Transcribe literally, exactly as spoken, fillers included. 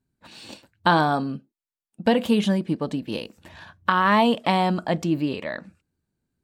Um, but occasionally people deviate. I am a deviator.